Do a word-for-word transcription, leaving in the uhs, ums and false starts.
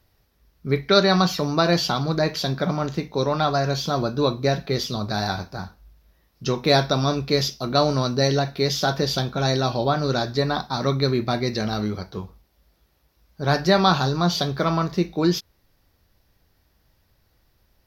વિક્ટોરિયામાં સોમવારે સામુદાયિક સંક્રમણથી કોરોના વાયરસના વધુ અગિયાર કેસ નોંધાયા હતા. જોકે આ તમામ કેસ અગાઉ નોંધાયેલા કેસ સાથે સંકળાયેલા હોવાનું રાજ્યના આરોગ્ય વિભાગે જણાવ્યું હતું. રાજ્યમાં હાલમાં સંક્રમણથી કુલ